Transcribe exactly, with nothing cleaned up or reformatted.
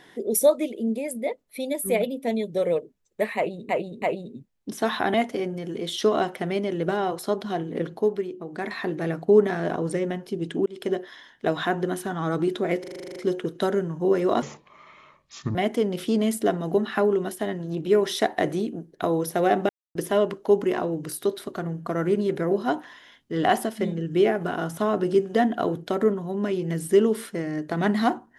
قصاد الانجاز ده في ناس يا مم. عيني تانية اتضررت. ده حقيقي حقيقي حقيقي. صح. انا سمعت ان ال- الشقة كمان اللي بقى قصادها ال- الكوبري او جرح البلكونة، او زي ما انتي بتقولي كده، لو حد مثلا عربيته عطلت واضطر ان هو يقف. سمعت ان في ناس لما جم حاولوا مثلا يبيعوا الشقة دي، او سواء بقى بسبب الكوبري او بالصدفة كانوا مقررين يبيعوها، للأسف ان مم. البيع بقى صعب جدا، او اضطروا ان هم ينزلوا في تمنها.